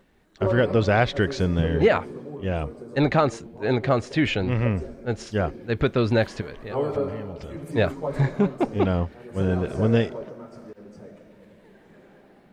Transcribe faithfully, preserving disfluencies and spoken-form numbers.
I forgot those asterisks in there. Yeah. Yeah. In the cons in the Constitution, mm-hmm. That's yeah. They put those next to it. Yeah. From Hamilton. Yeah. You know, when they, when they